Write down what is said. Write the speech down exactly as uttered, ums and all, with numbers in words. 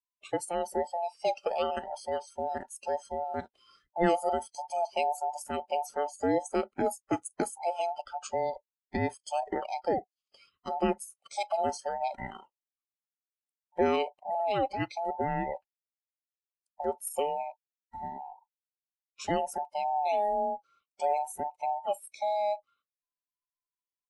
trust ourselves, and we think that owning ourselves for that skillful and ways enough to do things and decide things for ourselves, that is, that's us giving the control off to our ego, and that's keeping us from it now. But when we are talking about, let's say, uh, trying something new, doing something risky,